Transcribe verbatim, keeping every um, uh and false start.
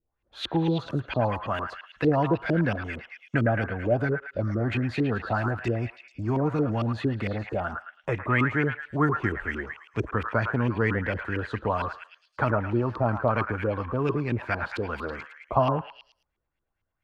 Schools and power plants, they all depend on you. No matter the weather, emergency, or time of day, you're the ones who get it done. At Grainger, we're here for you with professional-grade industrial supplies. Count on real-time product availability and fast delivery. Call